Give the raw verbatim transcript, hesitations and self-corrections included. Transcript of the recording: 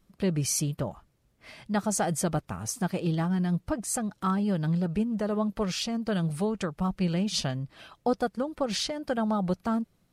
plebisito. Nakasaad sa batas na kailangan ng pagsang-ayon ng labindalawang porsyento ng voter population o tatlong porsyento ng mga botante